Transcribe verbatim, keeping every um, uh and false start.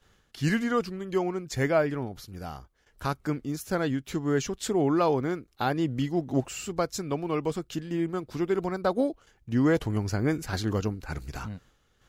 길을 잃어 죽는 경우는 제가 알기로는 없습니다. 가끔 인스타나 유튜브에 쇼츠로 올라오는 아니 미국 옥수수밭은 너무 넓어서 길을 잃으면 구조대를 보낸다고 류의 동영상은 사실과 좀 다릅니다. 음.